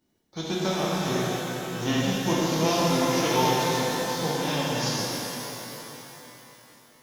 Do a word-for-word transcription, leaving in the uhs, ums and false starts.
Peu de temps après, l'équipe provisoire de Gujarat sont formée en Russie.